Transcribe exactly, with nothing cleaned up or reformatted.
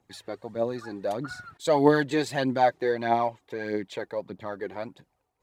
speckle bellies and dugs. So we're just heading back there now to check out the target hunt.